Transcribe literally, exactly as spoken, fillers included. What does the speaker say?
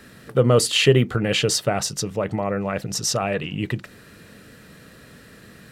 the most shitty, pernicious facets of like modern life and society. You could